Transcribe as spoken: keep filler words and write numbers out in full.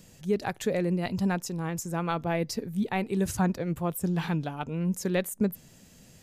agiert aktuell in der internationalen Zusammenarbeit wie ein Elefant im Porzellanladen. Zuletzt mit